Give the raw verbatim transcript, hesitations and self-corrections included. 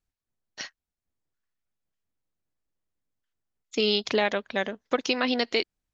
Sí, claro, claro. Porque imagínate.